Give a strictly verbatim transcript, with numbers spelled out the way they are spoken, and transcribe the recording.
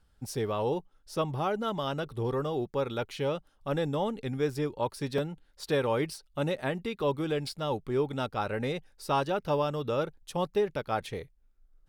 સેવાઓ, સંભાળના માનક ધોરણો ઉપર લક્ષ્ય અને નોન ઇન્વેઝિવ ઓક્સિજન, સ્ટેરોઇડ્સ અને એન્ટિકોગ્યુલન્ટ્સના ઉપયોગના કારણે સાજા થવાનો દર છોત્તેર ટકા છે.